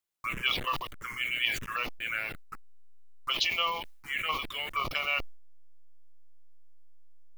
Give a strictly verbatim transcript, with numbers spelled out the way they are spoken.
I just work with the communities directly in Africa. But you know, you know the goal of Pan African